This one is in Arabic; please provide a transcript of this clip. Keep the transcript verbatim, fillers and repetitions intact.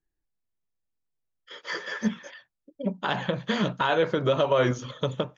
عارف انها بايظه.